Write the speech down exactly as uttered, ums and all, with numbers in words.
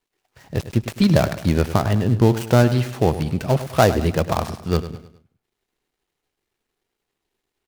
Es gibt viele aktive Vereine in Burgstall, die vorwiegend auf freiwilliger Basis wirken.